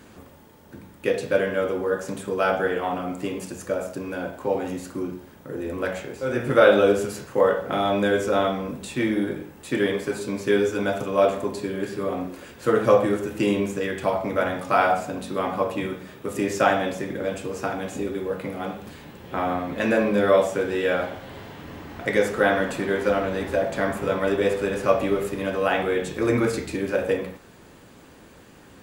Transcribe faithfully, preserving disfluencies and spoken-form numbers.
get to better know the works and to elaborate on um, themes discussed in the Cours Majuscule or the um, lectures. So they provide loads of support. Um, there's um, two tutoring systems here. There's the methodological tutors who um, sort of help you with the themes that you're talking about in class and to um, help you with the assignments, the eventual assignments that you'll be working on. Um, and then there are also the, uh, I guess, grammar tutors. I don't know the exact term for them, where they basically just help you with, you know, the language, linguistic tutors, I think.